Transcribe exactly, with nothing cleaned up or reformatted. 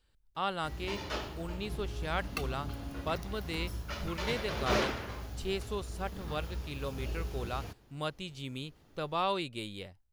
हालांके उन्नी सौ छेआट कोला बद्म दे खुरने दे कारण छे सौ सट्ठ वर्ग किल्लोमीटर कोला मती जिमीं तबाह् होई गेई ऐ।